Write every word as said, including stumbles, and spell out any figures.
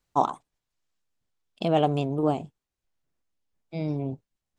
environment ด้วยอืม